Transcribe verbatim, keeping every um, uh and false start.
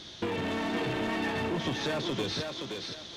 O sucesso desse